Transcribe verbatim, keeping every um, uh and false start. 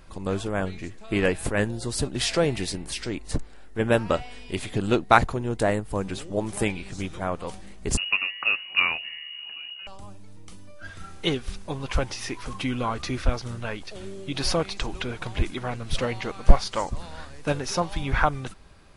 on those around you, be they friends or simply strangers in the street. Remember, if you can look back on your day and find just one thing you can be proud of, it's... If, on the twenty-sixth of July two thousand eight, you decide to talk to a completely random stranger at the bus stop, then it's something you hadn't